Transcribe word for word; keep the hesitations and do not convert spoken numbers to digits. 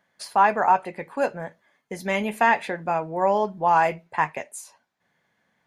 fiber optic equipment is manufactured by World Wide Packets.